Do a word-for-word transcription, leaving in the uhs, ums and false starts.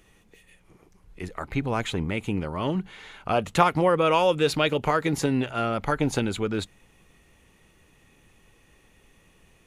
Is, are people actually making their own? Uh, to talk more about all of this, Michael Parkinson, uh, Parkinson is with us.